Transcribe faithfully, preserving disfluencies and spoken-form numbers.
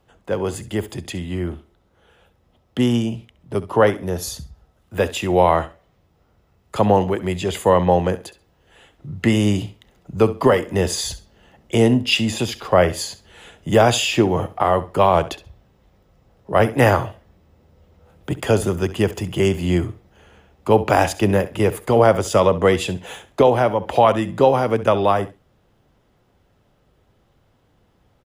that was gifted to you. Be the greatness that you are. Come on with me just for a moment. Be the greatness in Jesus Christ, Yeshua, our God, right now, because of the gift he gave you. Go bask in that gift. Go have a celebration. Go have a party. Go have a delight.